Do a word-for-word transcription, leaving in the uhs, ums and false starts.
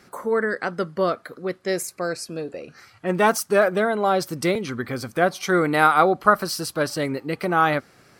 quarter of the book with this first movie. And that's that. Therein lies the danger, because if that's true, and now I will preface this by saying that Nick and I have